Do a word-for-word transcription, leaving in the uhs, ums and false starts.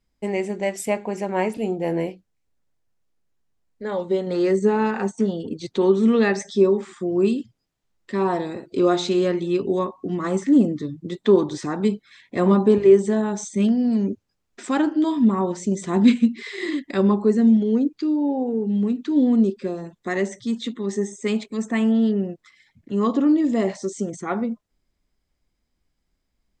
Veneza deve ser a coisa mais linda, né? Não, Veneza, assim, de todos os lugares que eu fui, cara, eu achei ali o, o mais lindo de todos, sabe? É uma beleza sem fora do normal, assim, sabe? É uma coisa muito, muito única. Parece que, tipo, você sente que você está em, em outro universo, assim, sabe?